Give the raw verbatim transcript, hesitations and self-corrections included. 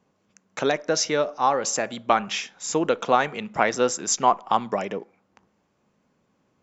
Collectors here are a savvy bunch, so the climb in prices is not unbridled.